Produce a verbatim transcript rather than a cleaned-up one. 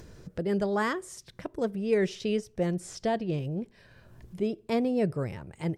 But in the last couple of years, she's been studying the Enneagram and